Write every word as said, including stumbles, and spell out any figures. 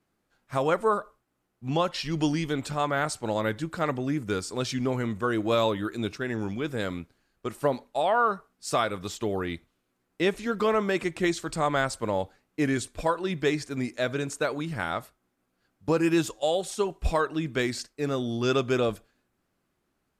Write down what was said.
However much you believe in Tom Aspinall, and I do kind of believe this, unless you know him very well, you're in the training room with him, but from our side of the story, if you're going to make a case for Tom Aspinall, it is partly based in the evidence that we have, but it is also partly based in a little bit of